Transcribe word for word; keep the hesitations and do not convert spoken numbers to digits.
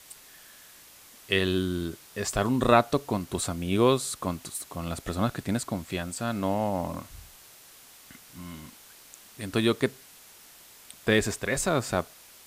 el estar un rato con tus amigos, con, tus, con las personas que tienes confianza, no... Siento yo que te desestresa, o sea,